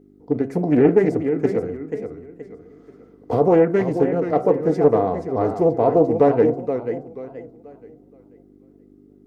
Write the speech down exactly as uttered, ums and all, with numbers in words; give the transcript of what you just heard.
근데 중국이 열 명 있으면 표시가 나요. 바보 열 명 있으면 딱 봐도 표시가 나. 아, 이쪽은 바보 문단이다, 이 문단이다, 이 문단이다.